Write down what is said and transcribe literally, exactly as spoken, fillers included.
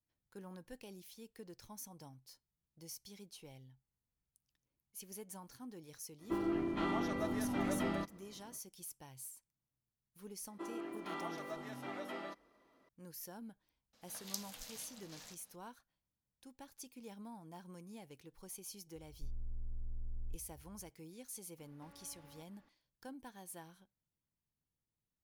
que l'on ne peut qualifier que de transcendante, de spirituelle. Si vous êtes en train de lire ce livre, vous sentez sans doute déjà ce qui se passe. Vous le sentez au-dedans de vous-même. Nous sommes, à ce moment précis de notre histoire, tout particulièrement en harmonie avec le processus de la vie, et savons accueillir ces événements qui surviennent, comme par hasard,